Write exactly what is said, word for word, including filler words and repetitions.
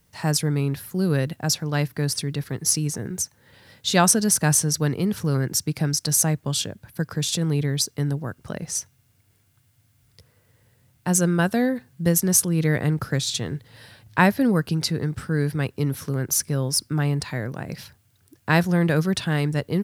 has remained fluid as her life goes through different seasons. She also discusses when influence becomes discipleship for Christian leaders in the workplace. As a mother, business leader, and Christian, I've been working to improve my influence skills my entire life. I've learned over time that